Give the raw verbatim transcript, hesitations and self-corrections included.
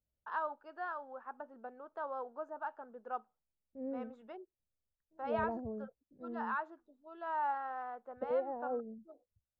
بقى وكده، وحبت البنوته وجوزها بقى كان بيضربها. ما هي امم. مش بنت. فهي يا عاشت لهوي. طفولة امم. عاشت طفولة تمام. سيئة فما أوي.